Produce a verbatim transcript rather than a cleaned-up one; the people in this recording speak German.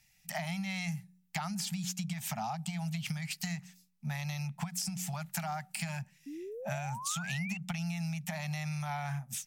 eine ganz wichtige Frage und ich möchte meinen kurzen Vortrag äh, zu Ende bringen mit einem äh,